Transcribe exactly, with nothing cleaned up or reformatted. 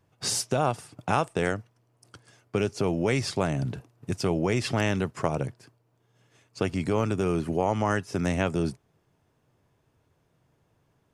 stuff out there, but it's a wasteland. It's a wasteland of product. It's like you go into those Walmarts and they have those